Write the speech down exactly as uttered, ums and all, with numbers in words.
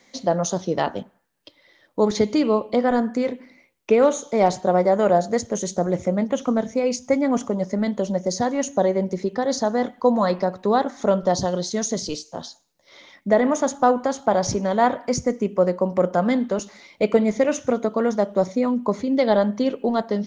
da nosa cidade. O obxectivo é garantir que os e as traballadoras destes establecementos comerciais teñan os coñecementos necesarios para identificar e saber como hai que actuar fronte ás agresións sexistas. Daremos as pautas para sinalar este tipo de comportamentos e coñecer os protocolos de actuación co fin de garantir unha atención